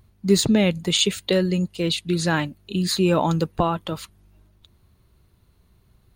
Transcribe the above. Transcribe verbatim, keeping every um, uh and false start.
This made the shifter linkage design easier on the part of